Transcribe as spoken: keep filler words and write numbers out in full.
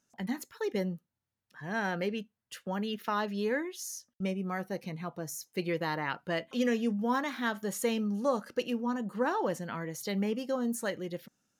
And that's probably been uh, maybe twenty-five years. Maybe Martha can help us figure that out. But, you know, you want to have the same look, but you want to grow as an artist and maybe go in slightly different